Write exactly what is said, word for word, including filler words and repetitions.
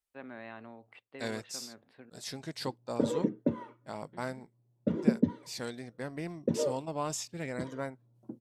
Veremiyor yani o kütleye Evet. ulaşamıyor bir Ya türlü. çünkü çok daha zor. Ya ben bir de şöyle diyeyim, ben benim salonda bazı stillere genelde ben